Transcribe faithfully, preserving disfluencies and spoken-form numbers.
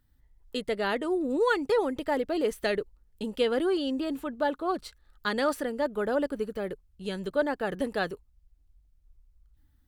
ఇతగాడు ఊ అంటే ఒంటికాలిపై లేస్తాడు. ఇంకెవరు ఈ ఇండియన్ ఫుట్బాల్ కోచ్? అనవసరంగా గొడవలకు దిగుతాడు, ఎందుకో నాకు అర్థం కాదు.